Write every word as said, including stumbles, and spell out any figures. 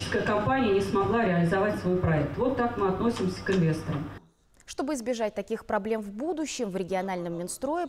Компания не смогла реализовать свой проект. Вот так мы относимся к инвесторам. Чтобы избежать таких проблем в будущем, в региональном Минстрое